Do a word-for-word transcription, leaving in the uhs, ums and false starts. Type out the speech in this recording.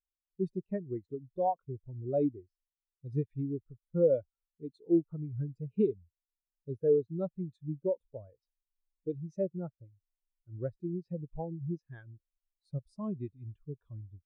Mister Kenwigs looked darkly upon the ladies, as if he would prefer its all coming home to him, as there was nothing to be got by it, but he said nothing, and resting his head upon his hand, subsided into a kind of